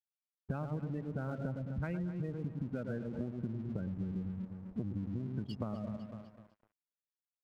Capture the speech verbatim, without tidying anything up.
Da wurde mir klar, dass kein Käfig dieser Welt groß genug sein würde, um die Wut des Spartans.